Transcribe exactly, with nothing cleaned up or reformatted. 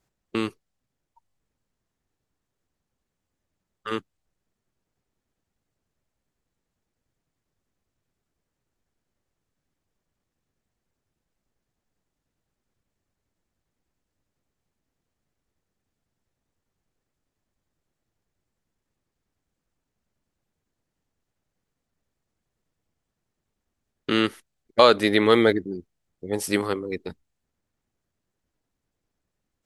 مم. مم. مم. اه، دي دي مهمة جدا. الايفنتس دي مهمة جدا.